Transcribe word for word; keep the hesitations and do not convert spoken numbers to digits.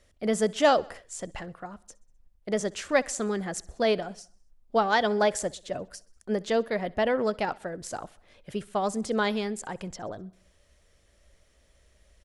"It is a joke," said Pencroft. "It is a trick someone has played us. Well, I don't like such jokes, and the joker had better look out for himself. If he falls into my hands, I can tell him."